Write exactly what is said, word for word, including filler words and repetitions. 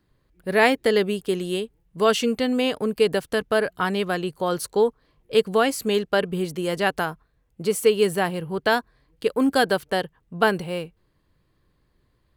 رائے طلبی کے لیے واشنگٹن میں ان کے دفتر پر آنے والی کالز کو ایک وائس میل پر بھیج دیا جاتا جس سے یہ ظاہر ہوتا کہ ان کا دفتر بند ہے۔